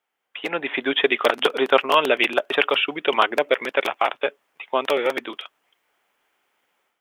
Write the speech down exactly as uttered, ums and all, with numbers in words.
Pieno di fiducia e di coraggio, ritornò alla villa e cercò subito Magda per metter la parte di quanto aveva veduto.